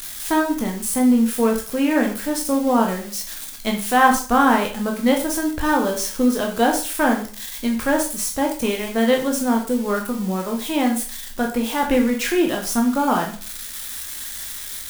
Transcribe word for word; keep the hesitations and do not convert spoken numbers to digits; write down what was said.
fountains sending forth clear and crystal waters, and fast by a magnificent palace whose august front impressed the spectator that it was not the work of mortal hands, but the happy retreat of some god.